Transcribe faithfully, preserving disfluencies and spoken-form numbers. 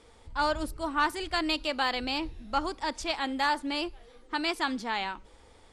और उसको हासिल करने के बारे में बहुत अच्छे अंदाज में हमें समझाया।